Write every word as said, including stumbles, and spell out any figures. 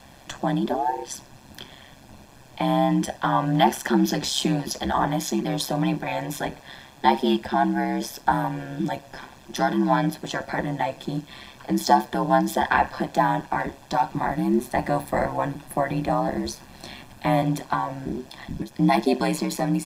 twenty dollars. And um, next comes like shoes, and honestly there's so many brands like Nike, Converse, um, like Jordan ones, which are part of Nike and stuff. The ones that I put down are Doc Martens that go for one hundred forty dollars, and um, Nike Blazer seventy